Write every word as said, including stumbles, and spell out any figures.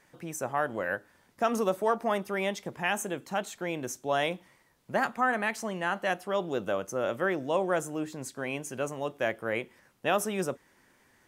piece of hardware. Comes with a four point three inch capacitive touchscreen display. That part I'm actually not that thrilled with though. It's a very low resolution screen, so it doesn't look that great. They also use a